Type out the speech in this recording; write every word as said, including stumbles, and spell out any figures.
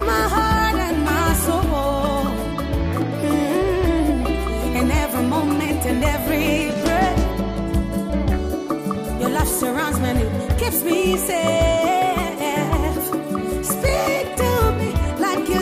my heart and my soul. Mm-hmm. In every moment and every breath, your love surrounds me and it keeps me safe. Speak to me like you